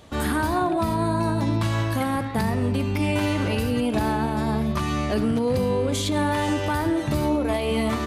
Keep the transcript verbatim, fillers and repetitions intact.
Hawang katandip kim iray agmusyan panturayan